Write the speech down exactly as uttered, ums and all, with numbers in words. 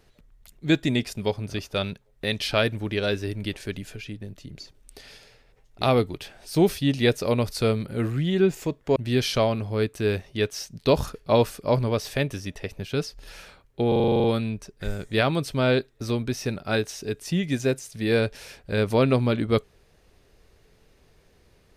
wird die nächsten Wochen sich dann entscheiden, wo die Reise hingeht für die verschiedenen Teams. Aber gut, so viel jetzt auch noch zum Real Football. Wir schauen heute jetzt doch auf auch noch was Fantasy-Technisches. Und äh, wir haben uns mal so ein bisschen als äh, Ziel gesetzt, wir äh, wollen noch mal über